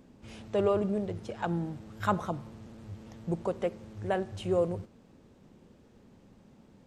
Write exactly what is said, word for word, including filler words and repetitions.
te loolu ñun dañ ci am xam-xam bu ko teg lal ci yoonu